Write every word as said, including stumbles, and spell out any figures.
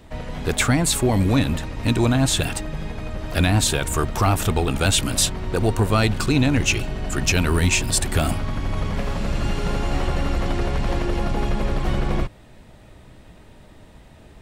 that transform wind into an asset. An asset for profitable investments that will provide clean energy for generations to come.